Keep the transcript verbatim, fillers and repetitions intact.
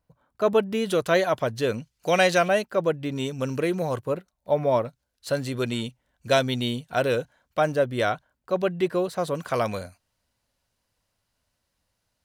काबाड्डि जथाइ आफादजों गनायजानाय काबाड्डिनि मोनब्रै महरफोर अमर, सन्जीबनी, गामिनी आरो पान्जाबीआ काबाड्डिखौ सासन खालामो।